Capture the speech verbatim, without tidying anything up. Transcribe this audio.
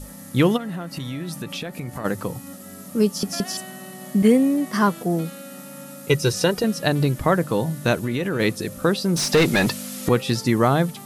You'll learn how to use the checking particle, which is 는다고. It's a sentence-ending particle that reiterates a person's statement which is derived